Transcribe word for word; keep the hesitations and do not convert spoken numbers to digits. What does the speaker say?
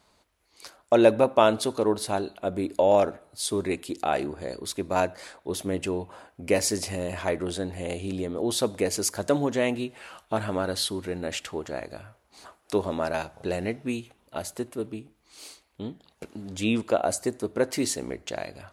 اور لگ بھگ پانچ سو کروڑ سال ابھی اور سوریہ کی آیو ہے. اس کے بعد اس میں جو گیسز ہیں، ہائیڈروجن ہے، ہیلیم ہے، وہ سب گیسز ختم ہو جائیں گی اور ہمارا سوریہ نشٹ ہو جائے گا. تو ہمارا پلینٹ بھی، استتو بھی، جیو کا استتو پرتھوی سے مٹ جائے گا.